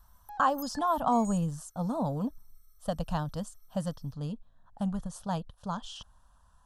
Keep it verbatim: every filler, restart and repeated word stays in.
"I was not always alone," said the Countess, hesitantly, and with a slight flush.